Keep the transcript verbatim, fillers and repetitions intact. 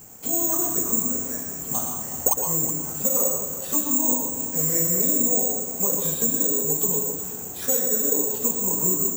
こう流れてくるんだよね。まあね。うん。だから一つの面々もまあ実践的にはもっとも近いけど一つのルール